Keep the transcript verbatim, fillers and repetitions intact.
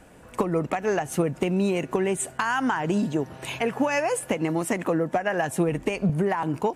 Color para la suerte miércoles, amarillo. El jueves tenemos el color para la suerte blanco.